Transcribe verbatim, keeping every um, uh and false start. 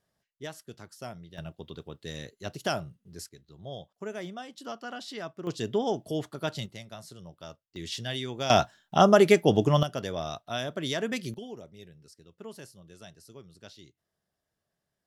安くたくさんみたいなことでこうやってやってきたんですけれども、これが今一度新しいアプローチでどう高付加価値に転換するのかっていうシナリオがあんまり結構僕の中ではあやっぱりやるべきゴールは見えるんですけど、プロセスのデザインってすごい難しい